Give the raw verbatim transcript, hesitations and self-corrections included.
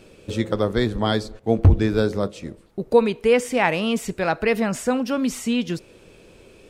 agir cada vez mais com o poder legislativo. O Comitê Cearense pela Prevenção de Homicídios